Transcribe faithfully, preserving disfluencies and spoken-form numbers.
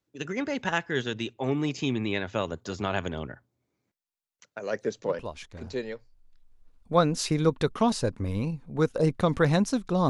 The Green Bay Packers are the only team in the N F L that does not have an owner. I like this point. Continue. Once he looked across at me with a comprehensive glance.